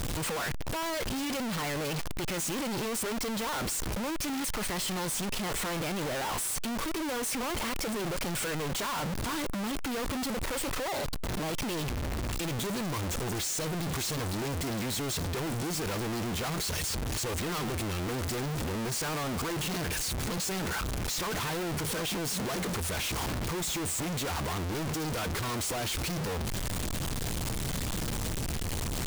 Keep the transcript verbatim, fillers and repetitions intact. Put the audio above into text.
before. But you didn't hire me, because you didn't use LinkedIn Jobs. LinkedIn has professionals you can't find anywhere else, including those who aren't actively looking for a new job, but might be open to the perfect role, like me. In a given month, over seventy percent of LinkedIn users don't visit other leading job sites. So if you're not looking on LinkedIn, you'll miss out on great candidates, like Sandra. Start hiring professionals like a professional. Post your free job on linkedin dot com slash people